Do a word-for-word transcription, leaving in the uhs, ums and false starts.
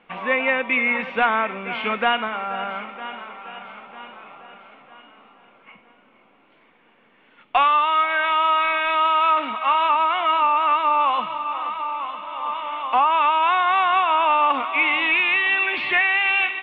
زی بی سر شدنم